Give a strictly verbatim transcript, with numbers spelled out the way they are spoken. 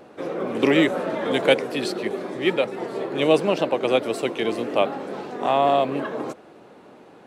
В других легкоатлетических видах невозможно показать высокий результат. А